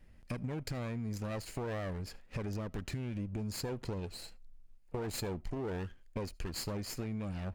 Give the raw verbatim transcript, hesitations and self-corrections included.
At no time these last four hours had his opportunity been so close, or so poor, as precisely now.